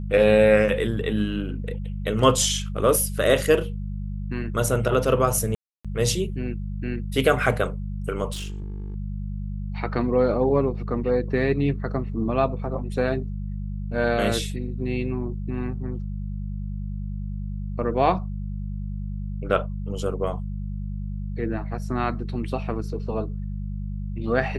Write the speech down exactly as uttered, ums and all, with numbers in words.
آه ال ال الماتش خلاص في اخر مم. مثلا ثلاث اربع سنين، ماشي، مم. مم. في كام حكم في الماتش؟ حكم رأي أول وحكم رأي تاني وحكم في الملعب وحكم مساعد. آه ماشي. اتنين و... مم. مم. أربعة. لا مش أربعة. ايه ده، حاسس إن أنا عديتهم صح بس قلت غلط. واحد